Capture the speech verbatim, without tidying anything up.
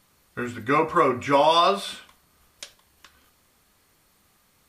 There's the GoPro Jaws.